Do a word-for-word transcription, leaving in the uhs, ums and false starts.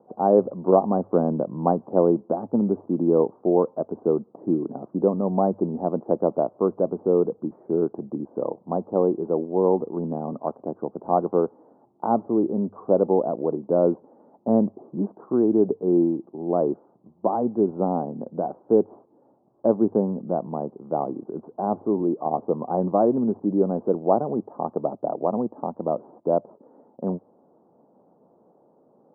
I've brought my friend Mike Kelly back into the studio for episode two. Now, if you don't know Mike and you haven't checked out that first episode, be sure to do so. Mike Kelly is a world-renowned architectural photographer, absolutely incredible at what he does, and he's created a life by design that fits everything that Mike values. It's absolutely awesome. I invited him in the studio and I said, why don't we talk about that? Why don't we talk about steps and